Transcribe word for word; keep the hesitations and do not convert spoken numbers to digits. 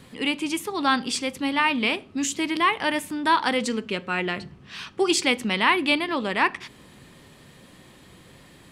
üreticisi olan işletmelerle müşteriler arasında aracılık yaparlar. Bu işletmeler genel olarak